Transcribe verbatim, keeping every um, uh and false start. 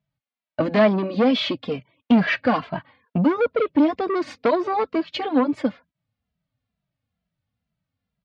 В дальнем ящике их шкафа было припрятано сто золотых червонцев.